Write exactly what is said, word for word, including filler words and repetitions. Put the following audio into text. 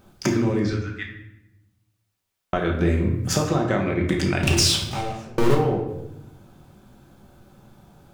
γνωρίζετε τι Mario Dane, θα ήθελα να κάνουν repeat nuggets. Αλλά θεωρώ